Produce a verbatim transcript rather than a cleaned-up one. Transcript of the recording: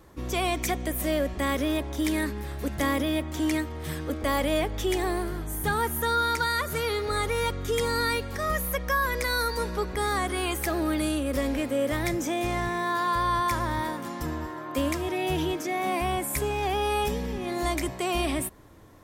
छत से उतारे अखियां, उतारे अखियां, उतारे अखियां, सौ सौ आवाजें मारे अखियां, एक उसका नाम पुकारे। सोने रंग दे रांझिया तेरे ही जैसे लगते हैं।